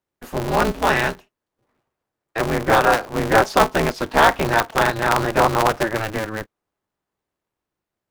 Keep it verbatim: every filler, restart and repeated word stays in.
from one plant, and we've got a we've got something that's attacking that plant now, and they don't know what they're going to do to repair it.